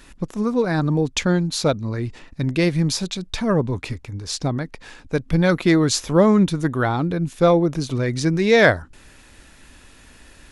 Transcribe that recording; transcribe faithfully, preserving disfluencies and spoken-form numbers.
But the little animal turned suddenly and gave him such a terrible kick in the stomach that Pinocchio was thrown to the ground and fell with his legs in the air.